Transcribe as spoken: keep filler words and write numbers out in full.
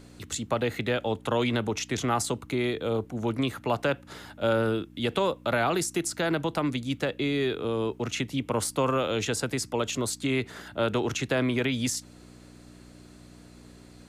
v případech jde o troj- nebo čtyřnásobky původních plateb. Je to realistické, nebo tam vidíte i určitý prostor, že se ty společnosti do určité míry jistí